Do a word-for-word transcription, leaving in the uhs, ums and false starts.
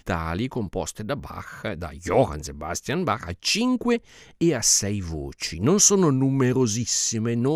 tali composte da Bach, da Johann Sebastian Bach, a cinque e a sei voci. Non sono numerosissime, non